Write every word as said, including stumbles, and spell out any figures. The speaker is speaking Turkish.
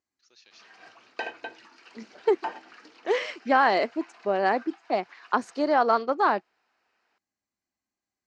Yoksa şaşırtıcı mı? Ya, evet, bu aralar bir de askeri alanda da art